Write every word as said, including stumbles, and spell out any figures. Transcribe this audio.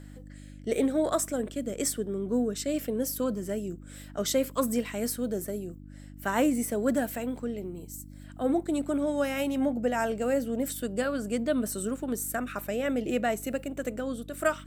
لأن هو أصلا كده أسود من جوه، شايف الناس سودة زيه، أو شايف قصدي الحياة سودة زيه، فعايز يسودها في عين كل الناس. أو ممكن يكون هو يعني مقبل على الجواز ونفسه يتجوز جدا بس ظروفه مش سامحة، فيعمل إيه بقى؟ يسيبك أنت تتجوز وتفرح؟